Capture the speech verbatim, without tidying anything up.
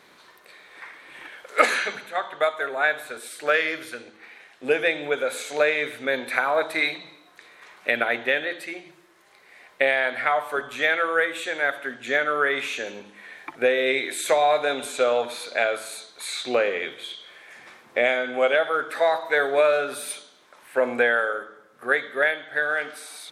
We talked about their lives as slaves and living with a slave mentality and identity, and how for generation after generation they saw themselves as slaves. And whatever talk there was from their great-grandparents